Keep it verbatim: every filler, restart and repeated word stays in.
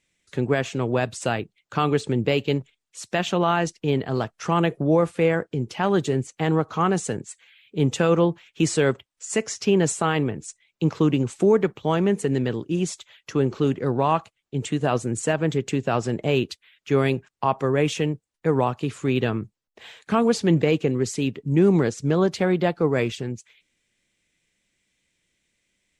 congressional website. Congressman Bacon specialized in electronic warfare, intelligence, and reconnaissance. In total, he served sixteen assignments, including four deployments in the Middle East, to include Iraq in two thousand seven to two thousand eight during Operation Iraqi Freedom. Congressman Bacon received numerous military decorations,